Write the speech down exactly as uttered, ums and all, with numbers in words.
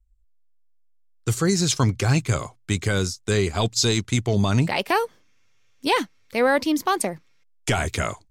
The phrase is from Geico because they help save people money. Geico? Yeah, they were our team sponsor. Geico.